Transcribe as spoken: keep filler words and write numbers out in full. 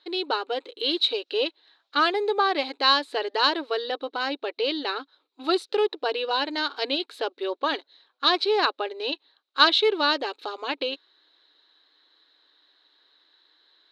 ની બાબત એ છે કે આણંદમાં રહેતા સરદાર વલ્લભભાઈ પટેલના વિસ્તૃત પરિવારના અનેક સભ્યો પણ આજે આપણને આશીર્વાદ આપવા માટે